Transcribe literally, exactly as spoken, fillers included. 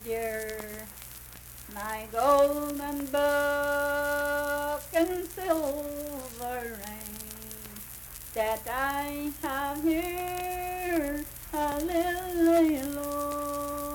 Dear my golden book and silver ring that I have here, a lily